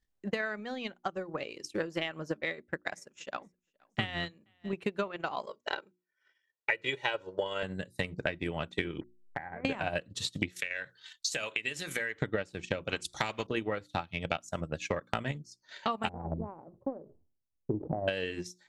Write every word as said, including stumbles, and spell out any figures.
there are a million other ways Roseanne was a very progressive show, and mm-hmm. we could go into all of them. I do have one thing that I do want to add, yeah. uh, just to be fair. So it is a very progressive show, but it's probably worth talking about some of the shortcomings. Oh my um, God, yeah, of course. Because